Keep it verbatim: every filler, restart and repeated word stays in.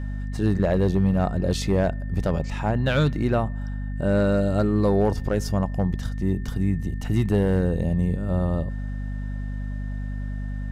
تجد العديد من الأشياء بطبيعة الحال. نعود إلى الووردبريس ونقوم بتحديد تحديد يعني